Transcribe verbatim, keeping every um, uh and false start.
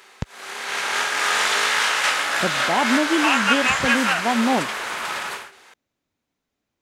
Когда обновили Сбер Салют два ноль?